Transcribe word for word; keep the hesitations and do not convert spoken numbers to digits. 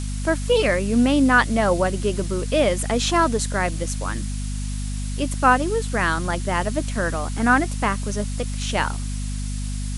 For fear you may not know what a gigaboo is, I shall describe this one. Its body was round like that of a turtle, and on its back was a thick shell.